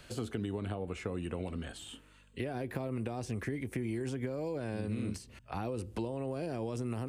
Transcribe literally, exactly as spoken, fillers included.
This is going to be one hell of a show you don't want to miss. Yeah, I caught him in Dawson Creek a few years ago, and mm-hmm. I was blown away. I wasn't one